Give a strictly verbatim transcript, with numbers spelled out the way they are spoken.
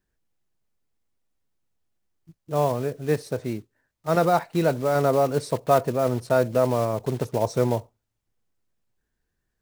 اه ل- لسه فيه. انا بقى احكي لك بقى، انا بقى القصه بتاعتي بقى من ساعه بقى ما كنت في العاصمه.